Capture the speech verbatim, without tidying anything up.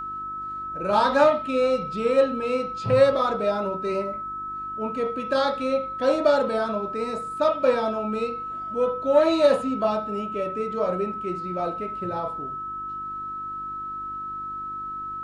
राघव के जेल में छह बार बयान होते हैं, उनके पिता के कई बार बयान होते हैं। सब बयानों में वो कोई ऐसी बात नहीं कहते जो अरविंद केजरीवाल के खिलाफ हो।